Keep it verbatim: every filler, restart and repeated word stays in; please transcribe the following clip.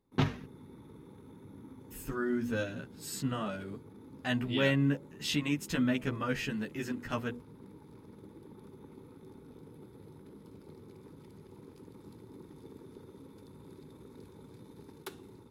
through the snow, and yeah. when she needs to make a motion that isn't covered